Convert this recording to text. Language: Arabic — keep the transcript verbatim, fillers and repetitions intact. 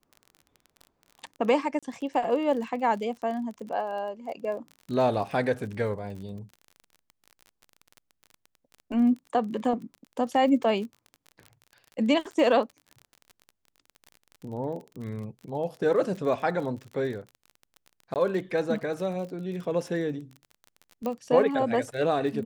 طب هي حاجة سخيفة قوي ولا حاجة عادية فعلا هتبقى ليها إجابة؟ لا لا، حاجة تتجاوب عادي يعني. مم. طب طب طب ساعدني طيب، اديني اختيارات. ما هو مم، ما هو اختياراتها تبقى حاجة منطقية. هقول لك كذا كذا، هتقولي لي خلاص هي دي. هقول لك بكسرها على حاجة بس. سهلة عليك